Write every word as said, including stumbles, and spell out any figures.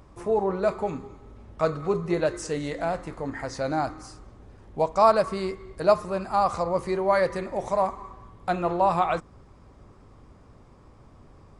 غفور لكم قد بدلت سيئاتكم حسنات. وقال في لفظ آخر وفي رواية أخرى أن الله عز